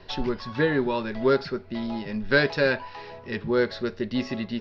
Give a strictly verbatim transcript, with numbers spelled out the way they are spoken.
It works very well. It works with the inverter, it works with the D C to D C